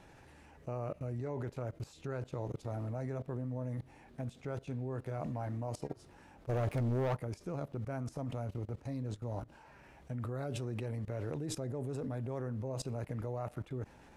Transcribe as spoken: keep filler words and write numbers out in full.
uh, a yoga type of stretch all the time. And I get up every morning and stretch and work out my muscles. But I can walk. I still have to bend sometimes, but the pain is gone and gradually getting better. At least I go visit my daughter in Boston. I can go out for two or